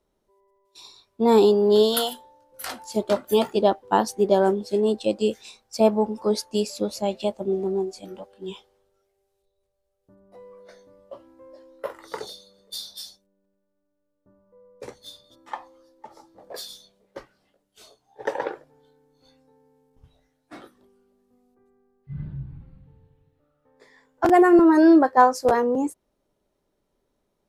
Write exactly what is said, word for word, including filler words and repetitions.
Nah, ini sendoknya tidak pas di dalam sini, jadi saya bungkus tisu saja teman-teman sendoknya. Oke teman-teman, bekal suami